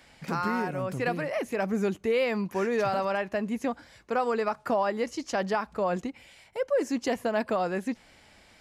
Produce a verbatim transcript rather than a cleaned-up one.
caro, si era, pre- eh, si era preso il tempo, lui doveva lavorare tantissimo, però voleva accoglierci, ci ha già accolti. E poi è successa una cosa, è succ-